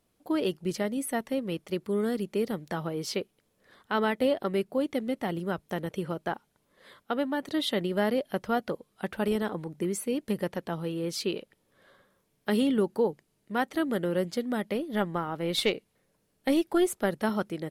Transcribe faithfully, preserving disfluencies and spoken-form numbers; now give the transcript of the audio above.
કોઈ એકબીજાની સાથે મૈત્રીપૂર્ણ રીતે રમતા હોય છે. આ માટે અમે કોઈ તેમને તાલીમ આપતા નથી હોતા. અમે માત્ર શનિવારે અથવા તો અઠવાડિયાના અમુક દિવસે ભેગા થતા હોઈએ છીએ. અહીં લોકો માત્ર મનોરંજન માટે રમવા આવે છે. અહીં કોઈ સ્પર્ધા હોતી નથી.